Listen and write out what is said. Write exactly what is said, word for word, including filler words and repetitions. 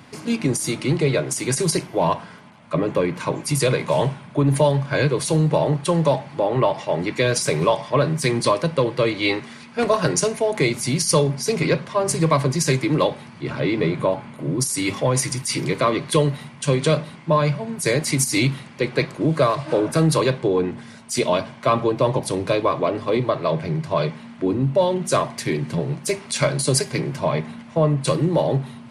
呢件事件嘅人士嘅消息話，咁樣對投資者嚟講，官方係喺度鬆綁中國網絡行業嘅承諾，可能正在得到兌現。香港恒生科技指數星期一攀升咗百分之四點六，而喺美國股市開市之前嘅交易中，隨着賣空者撤市，滴滴股價暴增咗一半。此外，監管當局仲計劃允許物流平台本邦集團同職場信息平台看準網